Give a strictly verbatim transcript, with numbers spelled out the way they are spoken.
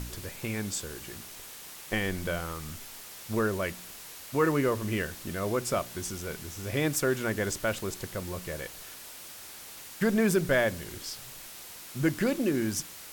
to the hand surgeon. And um, we're like, where do we go from here? You know, what's up? This is a this is a hand surgeon. I get a specialist to come look at it. Good news and bad news. The good news